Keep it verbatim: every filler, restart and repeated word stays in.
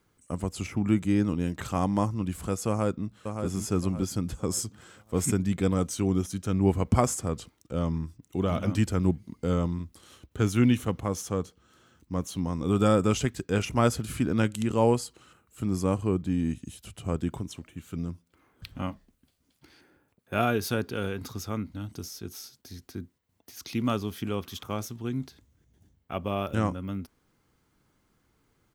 einfach zur Schule gehen und ihren Kram machen und die Fresse halten. Das ist ja so ein bisschen das, was denn die Generation des Dieter Nuhr verpasst hat. Ähm, oder ja. an Dieter Nuhr ähm, persönlich verpasst hat, mal zu machen. Also da, da steckt, er schmeißt halt viel Energie raus für eine Sache, die ich total dekonstruktiv finde. Ja. Ja, ist halt äh, interessant, ne? Dass jetzt die, die, das Klima so viele auf die Straße bringt. Aber äh, ja. wenn man